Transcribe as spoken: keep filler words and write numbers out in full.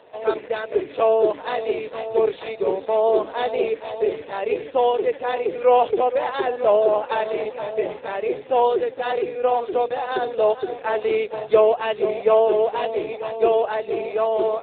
همدم شاه علی خورشید و ماه علی بهترین ساده ترین راه تا به الله علی بهترین ساده ترین راه تا به الله علی یا علی یا علی یا علی یا